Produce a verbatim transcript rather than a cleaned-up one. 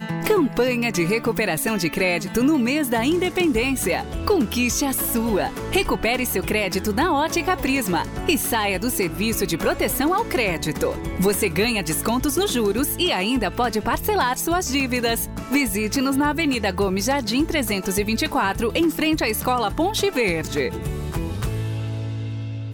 Campanha de recuperação de crédito no mês da Independência. Conquiste a sua. Recupere seu crédito na Ótica Prisma e saia do serviço de proteção ao crédito. Você ganha descontos nos juros e ainda pode parcelar suas dívidas. Visite-nos na Avenida Gomes Jardim trezentos e vinte e quatro, em frente à Escola Ponte Verde.